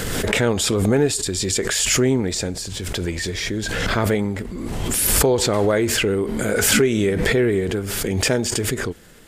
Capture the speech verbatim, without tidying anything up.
The Council of Ministers is extremely sensitive to these issues, having fought our way through a three-year period of intense difficulty.